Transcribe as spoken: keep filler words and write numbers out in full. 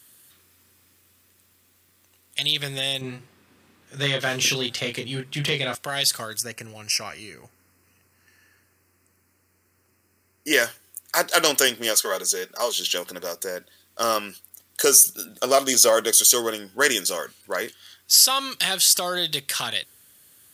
And even then, they eventually take it. You, you take enough prize cards, they can one-shot you. Yeah. I, I don't think Meowscarada is it. I was just joking about that. Um, because a lot of these Zard decks are still running Radiant Zard, right? Some have started to cut it.